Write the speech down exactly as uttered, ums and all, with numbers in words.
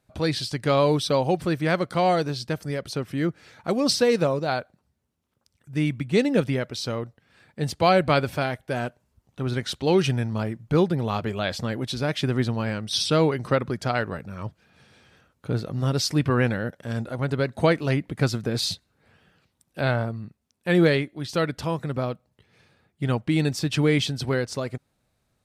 places to go. So hopefully if you have a car, this is definitely the episode for you. I will say, though, that the beginning of the episode, inspired by the fact that there was an explosion in my building lobby last night, which is actually the reason why I'm so incredibly tired right now, because I'm not a sleeper-inner, and I went to bed quite late because of this. Um. Anyway, we started talking about, you know, being in situations where it's like